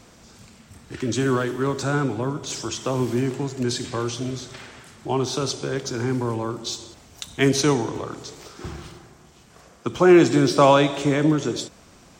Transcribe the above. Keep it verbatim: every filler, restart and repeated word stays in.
It can generate real-time alerts for stolen vehicles, missing persons, wanted suspects, and Amber Alerts, and Silver Alerts. The plan is to install eight cameras at